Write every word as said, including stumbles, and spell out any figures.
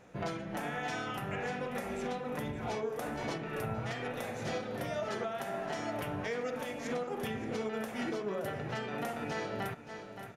And everything's gonna be alright. Everything's gonna be alright. Everything's gonna be, gonna be alright.